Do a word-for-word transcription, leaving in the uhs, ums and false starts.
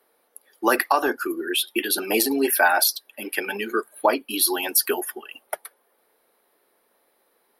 Like other cougars, it is amazingly fast and can maneuver quite easily and skillfully.